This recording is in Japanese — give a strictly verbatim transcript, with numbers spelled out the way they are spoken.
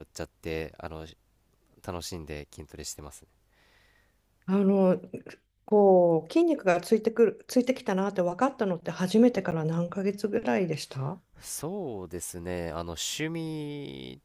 っちゃって、あの、楽しんで筋トレしてますね。あの、こう、筋肉がついてくる、ついてきたなって分かったのって初めてから何ヶ月ぐらいでした？そうですね、あの、趣味